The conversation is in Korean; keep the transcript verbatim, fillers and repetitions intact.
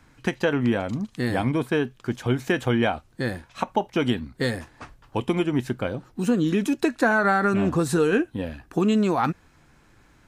주택자를 위한 예. 양도세 그 절세 전략 예. 합법적인 예. 어떤 게 좀 있을까요? 우선 일 주택자라는 예. 것을 예. 본인이 완